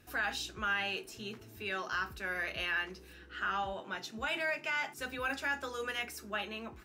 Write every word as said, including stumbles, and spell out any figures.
fresh my teeth feel after and how much whiter it gets. So if you want to try out the Luminix whitening